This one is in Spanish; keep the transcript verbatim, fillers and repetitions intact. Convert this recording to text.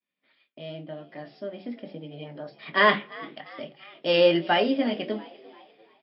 En todo caso, dices que se dividió en dos. Ah, ya sé. El país en el que tú